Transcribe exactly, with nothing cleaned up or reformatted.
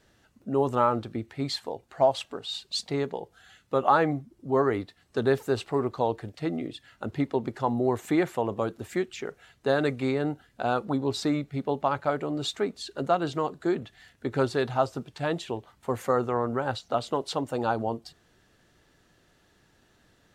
Northern Ireland to be peaceful, prosperous, stable. But I'm worried that if this protocol continues and people become more fearful about the future, then again, uh, we will see people back out on the streets. And that is not good because it has the potential for further unrest. That's not something I want.